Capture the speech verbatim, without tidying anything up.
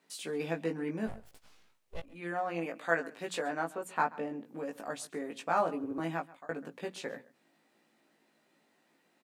history have been removed. You're only going to get part of the picture, and that's what's happened with our spirituality. We only have part of the picture.